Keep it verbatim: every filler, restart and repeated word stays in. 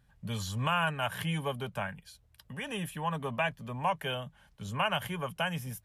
the Zman HaChiyuv of the Tainis. Really, if you want to go back to the Makar, the Zman HaChiyuv of Tainis is